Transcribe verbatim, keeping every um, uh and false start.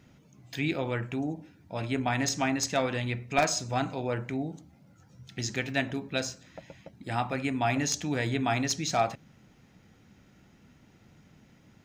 three over to, और ये minus minus क्या हो जाएंगे, plus one over two is greater than to, plus यहाँ पर ये माइनस टू है, ये माइनस भी साथ है,